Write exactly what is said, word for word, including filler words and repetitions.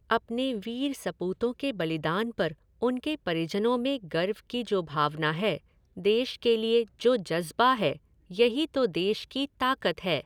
अपने वीर सपूतों के बलिदान पर उनके परिजनों में गर्व की जो भावना है, देश के लिए जो जज़्बा है, यही तो देश की ताकत है।